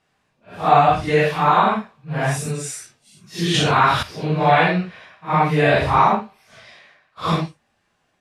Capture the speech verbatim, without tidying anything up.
äh, die F H, meistens zwischen acht und neun haben wir F H. Kommt